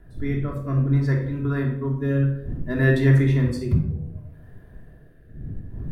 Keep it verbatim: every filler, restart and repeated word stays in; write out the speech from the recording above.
Spate of companies acting to the improve their energy efficiency.